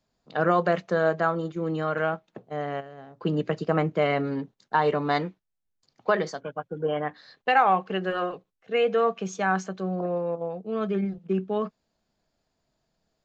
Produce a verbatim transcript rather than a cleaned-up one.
Robert Downey junior, eh, quindi praticamente mh, Iron Man. Quello è stato fatto bene, però credo, credo che sia stato uno del- dei pochi